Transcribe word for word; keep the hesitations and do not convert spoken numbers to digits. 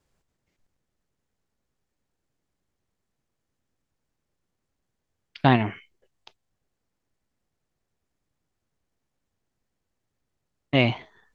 Claro, eh,